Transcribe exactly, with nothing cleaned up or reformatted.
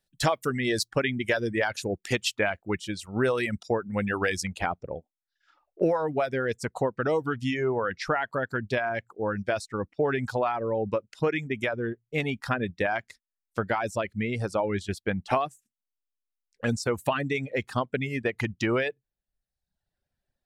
tough for me is putting together the actual pitch deck, which is really important when you're raising capital. Or whether it's a corporate overview or a track record deck or investor reporting collateral, but putting together any kind of deck for guys like me has always just been tough. And so finding a company that could do it